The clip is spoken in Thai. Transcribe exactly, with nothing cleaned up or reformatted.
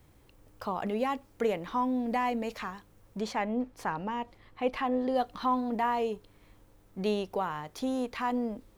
ขออนุญาตเปลี่ยนห้องได้ไหมคะดิฉันสามารถให้ท่านเลือกห้องได้ดีกว่าที่ท่าน